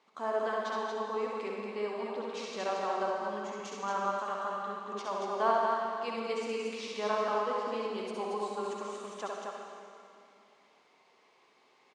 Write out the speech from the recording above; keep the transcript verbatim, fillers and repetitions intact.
Кайрадан чалчыл коюп, кеминде он төрт киши жаралды. он үчүнчү майга караган түнкү чабуулда кеминде сегиз киши жаралды. Хмельницк облусунда учурсуз чакчак